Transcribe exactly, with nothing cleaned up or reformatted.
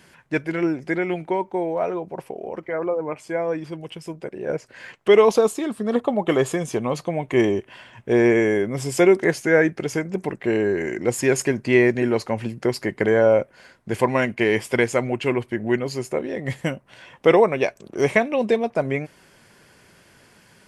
Ya tírale, tírale un coco o algo, por favor, que habla demasiado y dice muchas tonterías. Pero, o sea, sí, al final es como que la esencia, ¿no? Es como que eh, necesario que esté ahí presente porque las ideas que él tiene y los conflictos que crea de forma en que estresa mucho a los pingüinos está bien. Pero bueno, ya, dejando un tema también